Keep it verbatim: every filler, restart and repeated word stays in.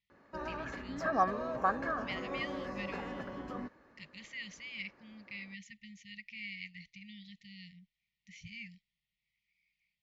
O sea, van, van a... Me da miedo, pero capaz sea así. Es como que me hace pensar que el destino ya está decidido.